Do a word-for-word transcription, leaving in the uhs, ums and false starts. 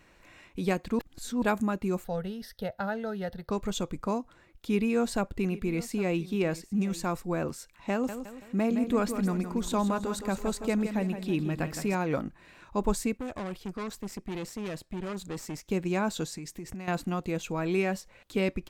Γιατρούς, τραυματιοφορείς και άλλο ιατρικό προσωπικό, κυρίως από την Υπηρεσία Υγείας New South Wales Health, μέλη του αστυνομικού σώματος καθώς και μηχανικοί, μεταξύ άλλων. Όπως είπε ο αρχηγός της Υπηρεσίας Πυρόσβεσης και Διάσωσης της Νέας Νότιας Ουαλίας και επικεφαλής